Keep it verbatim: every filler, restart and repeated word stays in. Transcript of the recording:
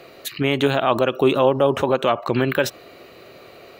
इसमें जो है अगर कोई और डाउट होगा तो आप कमेंट कर